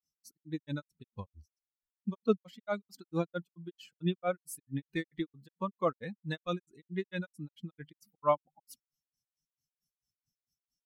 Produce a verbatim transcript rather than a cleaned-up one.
Sydney channel people. গত দশই August দু হাজার চব্বিশ শনিবার সিডনিতে এটি উদযাপন করে Nepalese indigenous nationalities forum Australia.